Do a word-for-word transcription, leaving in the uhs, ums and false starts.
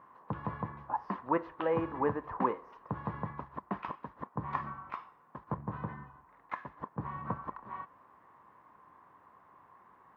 A switchblade with a twist.